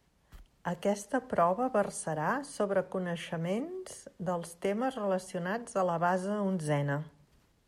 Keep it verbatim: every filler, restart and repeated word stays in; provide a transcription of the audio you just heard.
Aquesta prova versarà sobre coneixements dels temes relacionats a la base onzena.